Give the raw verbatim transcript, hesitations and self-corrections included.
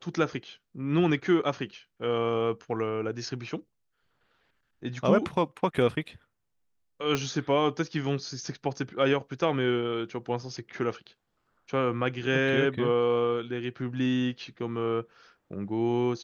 toute l'Afrique. Nous, on est que Afrique euh, pour le- la distribution. Et du Ah ouais, coup, pourquoi, pourquoi que Afrique? euh, je sais pas, peut-être qu'ils vont s- s'exporter plus- ailleurs plus tard, mais euh, tu vois, pour l'instant, c'est que l'Afrique. Tu vois, Ok, Maghreb, ok. euh, les républiques comme euh, Congo,